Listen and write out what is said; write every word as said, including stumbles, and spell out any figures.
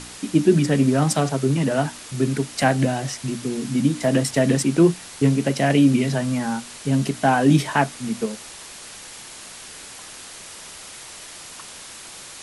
itu bisa dibilang salah satunya adalah bentuk cadas gitu. Jadi cadas-cadas itu yang kita cari biasanya, yang kita lihat gitu.